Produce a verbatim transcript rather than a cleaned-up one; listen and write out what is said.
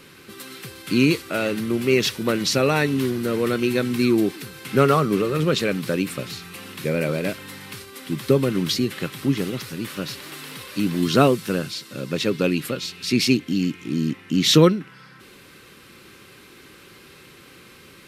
I eh, només començar l'any una bona amiga em diu no, no, nosaltres baixarem tarifes. I a veure, a veure, tothom anuncia que pugen les tarifes i vosaltres eh, baixeu tarifes. Sí, sí, i, i, i són